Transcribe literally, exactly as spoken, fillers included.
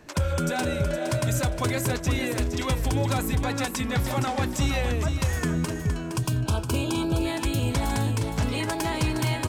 Dari, isa pagesa tie Jiwe fumuga zibaja ntine fona watie Apili miya dila Liba na ineva